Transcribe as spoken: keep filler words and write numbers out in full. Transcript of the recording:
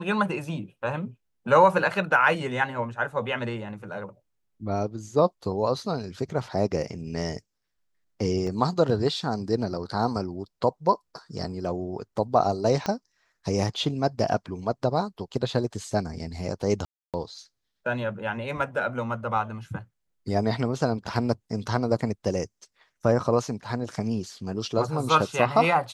غير ما تاذيه، فاهم؟ اللي هو في الاخر ده عيل يعني، هو مش عارف هو بيعمل ايه يعني في الاغلب. ما بالظبط، هو اصلا الفكره في حاجه ان إيه، محضر الغش عندنا لو اتعمل واتطبق، يعني لو اتطبق على اللائحه، هي هتشيل ماده قبله وماده بعد، وكده شالت السنه، يعني هي هتعيدها خلاص. ثانيه ب- يعني ايه ماده قبل وماده بعد؟ مش فاهم. يعني احنا مثلا امتحاننا امتحاننا ده كان التلات، فهي خلاص امتحان الخميس ملوش ما لازمه، مش تهزرش، يعني هي هيتصحح.